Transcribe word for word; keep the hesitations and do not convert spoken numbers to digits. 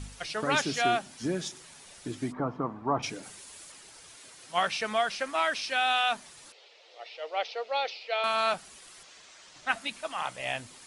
Russia, Russia. This is because of Russia. Marsha, Marsha, Marsha. Russia, Russia, Russia. I mean, come on, man.